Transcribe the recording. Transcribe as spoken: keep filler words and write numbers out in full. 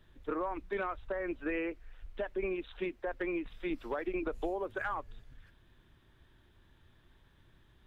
Rontina stands there, tapping his feet, tapping his feet, waiting the ball is out.